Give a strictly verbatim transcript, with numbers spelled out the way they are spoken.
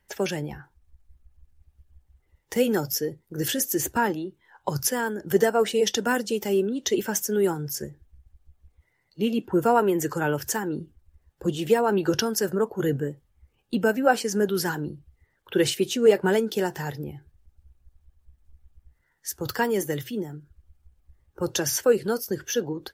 tworzenia. Tej nocy, gdy wszyscy spali, ocean wydawał się jeszcze bardziej tajemniczy i fascynujący. Lili pływała między koralowcami, podziwiała migoczące w mroku ryby i bawiła się z meduzami, które świeciły jak maleńkie latarnie. Spotkanie z delfinem. Podczas swoich nocnych przygód